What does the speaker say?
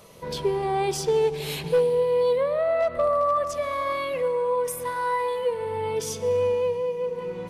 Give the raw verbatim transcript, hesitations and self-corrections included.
却惜一日不见如三月兮。